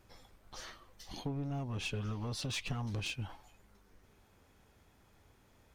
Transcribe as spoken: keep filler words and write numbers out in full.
خوبی نباشه، لباسش کم باشه.